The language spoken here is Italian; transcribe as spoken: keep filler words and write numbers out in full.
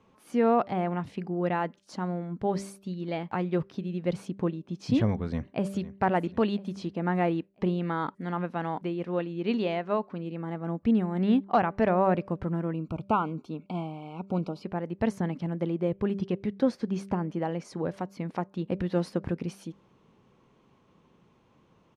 Ezio è una figura, diciamo, un po' ostile agli occhi di diversi politici. Diciamo così. E si parla di politici che magari prima non avevano dei ruoli di rilievo, quindi rimanevano opinioni, ora però ricoprono ruoli importanti. E appunto si parla di persone che hanno delle idee politiche piuttosto distanti dalle sue. Fazio infatti è piuttosto progressista.